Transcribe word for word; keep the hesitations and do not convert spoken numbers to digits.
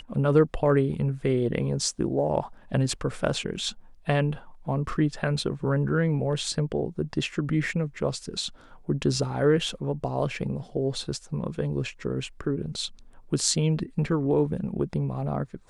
another party inveighed against the law and its professors, and, on pretense of rendering more simple the distribution of justice, were desirous of abolishing the whole system of English jurisprudence, which seemed interwoven with the monarchical